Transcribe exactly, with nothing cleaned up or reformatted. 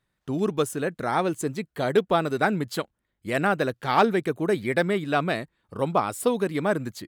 Tour பஸ்ல travel செஞ்சு கடுப்பானது தான் மிச்சம், ஏன்னா அதுல கால் வைக்க கூட இடமே இல்லாம ரொம்ப அசௌகரியமா இருந்துச்சு.